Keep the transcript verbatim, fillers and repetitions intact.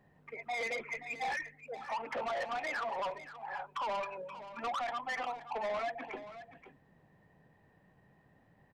tiene, tenía un poquito más de manejo con, con número como